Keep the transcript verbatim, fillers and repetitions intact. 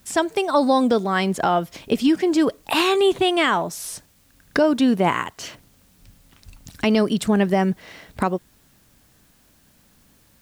something along the lines of, if you can do anything else, go do that. I know each one of them probably